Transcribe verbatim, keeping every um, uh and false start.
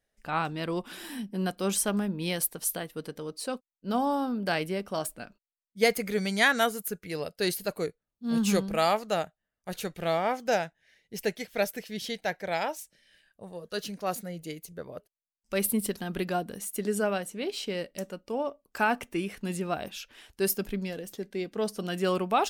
камеру, на то же самое место встать, вот это вот все. Но, да, идея классная. Я тебе говорю, меня она зацепила. То есть ты такой, а угу. что, правда? А что, правда? Из таких простых вещей так раз. Вот, очень классная идея тебе, вот. Пояснительная бригада. Стилизовать вещи — это то, как ты их надеваешь. То есть, например, если ты просто надел рубашку,